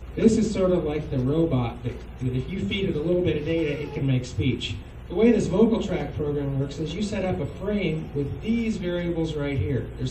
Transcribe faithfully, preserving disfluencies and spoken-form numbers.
This is sort of like the robot that, that if you feed it a little bit of data, it can make speech. The way this vocal track program works is you set up a frame with these variables right here. There's